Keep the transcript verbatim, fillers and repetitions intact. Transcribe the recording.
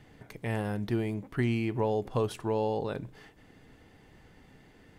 and doing pre-roll, post-roll, and